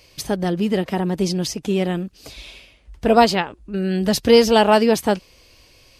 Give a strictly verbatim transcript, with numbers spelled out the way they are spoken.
estat del vidre, que ara mateix no sé qui eren. Però vaja, després la ràdio ha estat